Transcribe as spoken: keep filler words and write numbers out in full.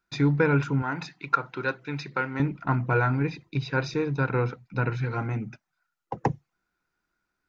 Nociu per als humans i capturat principalment amb palangres i xarxes d'arrossegament.